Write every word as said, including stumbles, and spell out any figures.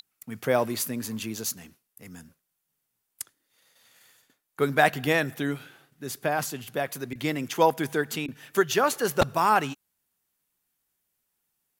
We pray all these things in Jesus' name. Amen. Going back again through this passage, back to the beginning, twelve through thirteen. For just as the body